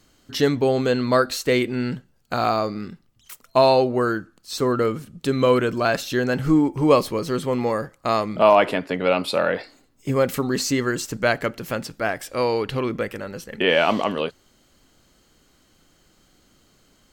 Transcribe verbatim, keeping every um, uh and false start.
Jim Bowman, Mark Staten, um, all were sort of demoted last year. And then who who else was? There was one more. Um, oh, I can't think of it. I'm sorry. He went from receivers to backup defensive backs. Oh, totally blanking on his name. Yeah, I'm, I'm really...